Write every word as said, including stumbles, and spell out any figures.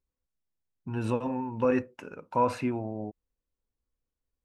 نظام دايت قاسي